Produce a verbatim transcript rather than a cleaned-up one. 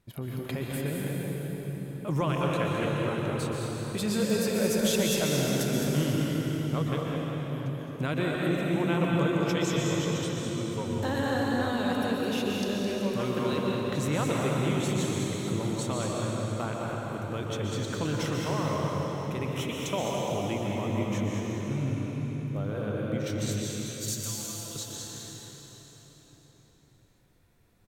It's probably from Cape Fear. Oh, right, okay. Yeah, right. Which is a, it's a, it's a chase element. Mm. Okay. Now, do anything more now about the chasing process? Uh, no, I think we should move on rapidly. Because the other big news this week, alongside that with the boat chase, is Colin Trevorrow getting kicked off or leaving by mutual. Mm. By uh, mutual.